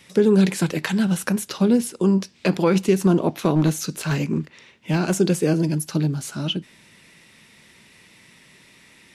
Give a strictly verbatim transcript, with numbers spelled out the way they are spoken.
Bildung hat gesagt, er kann da was ganz Tolles und er bräuchte jetzt mal ein Opfer, um das zu zeigen. Ja, also das ist ja so eine ganz tolle Massage.